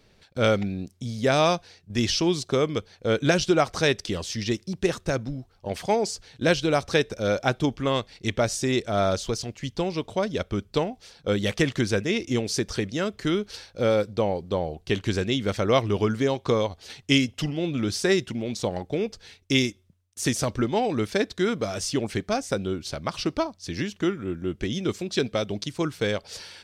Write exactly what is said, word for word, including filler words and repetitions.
Euh, il y a des choses comme euh, l'âge de la retraite, qui est un sujet hyper tabou en France. L'âge de la retraite euh, à taux plein est passé à soixante-huit ans, je crois, il y a peu de temps, euh, il y a quelques années, et on sait très bien que euh, dans, dans quelques années, il va falloir le relever encore. Et tout le monde le sait, et tout le monde s'en rend compte, et c'est simplement le fait que bah, si on ne le fait pas, ça ne ça marche pas. C'est juste que le, le pays ne fonctionne pas, donc il faut le faire.